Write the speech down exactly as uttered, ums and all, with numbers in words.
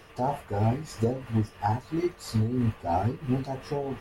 Tough Guys dealt with athletes named Guy, not actual